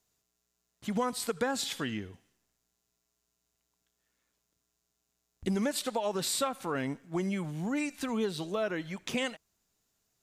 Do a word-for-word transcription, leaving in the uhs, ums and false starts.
He wants the best for you. In the midst of all the suffering, when you read through his letter, you can't